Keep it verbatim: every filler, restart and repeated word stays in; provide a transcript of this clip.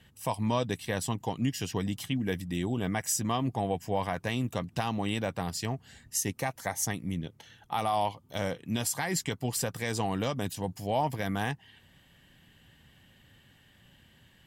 format de création de contenu, que ce soit l'écrit ou la vidéo, le maximum qu'on va pouvoir atteindre comme temps moyen d'attention, c'est quatre à cinq minutes. Alors, euh, ne serait-ce que pour cette raison-là, ben tu vas pouvoir vraiment